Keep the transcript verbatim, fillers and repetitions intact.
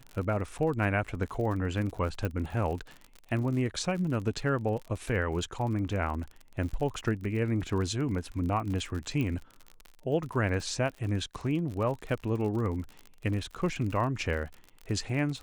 about a fortnight after the coroner's inquest had been held, and when the excitement of the terrible affair was calming down and Polk Street beginning to resume its monotonous routine, old Grannis sat in his clean, well-kept little room, in his cushioned armchair, his hands